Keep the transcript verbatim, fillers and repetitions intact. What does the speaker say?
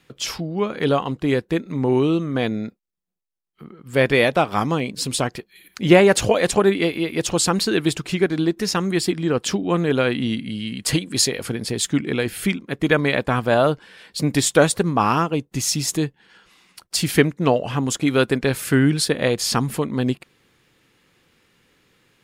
ture, eller om det er den måde, man, hvad det er, der rammer en, som sagt. Ja, jeg tror, jeg tror, det, jeg, jeg tror samtidig, at hvis du kigger, det er lidt det samme, vi har set i litteraturen, eller i, i tv-serier for den sags skyld, eller i film, at det der med, at der har været sådan det største mareridt de sidste ti til femten år, har måske været den der følelse af et samfund, man ikke